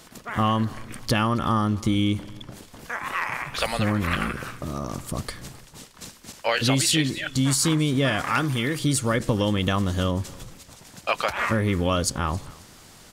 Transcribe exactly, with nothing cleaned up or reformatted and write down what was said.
Um, down on the... Some other corner. Uh, fuck. Or do you, see, you. do you see me? Yeah, I'm here. He's right below me down the hill. Okay. Or he was. Ow.